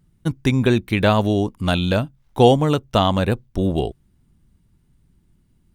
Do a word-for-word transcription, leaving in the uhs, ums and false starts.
തിങ്കൾ കിടാവോ നല്ല കോമളത്താമരപ്പൂവോ